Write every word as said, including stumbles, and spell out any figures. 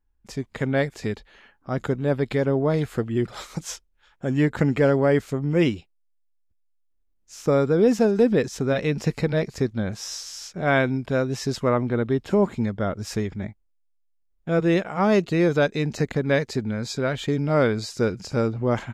connected, I could never get away from you lots, and you couldn't get away from me. So there is a limit to that interconnectedness, and uh, this is what I'm going to be talking about this evening. Now, the idea of that interconnectedness, it actually knows that uh, we're,